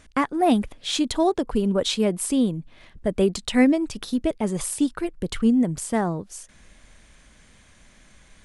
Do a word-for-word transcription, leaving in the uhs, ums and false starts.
At length she told the queen what she had seen, but they determined to keep it as a secret between themselves.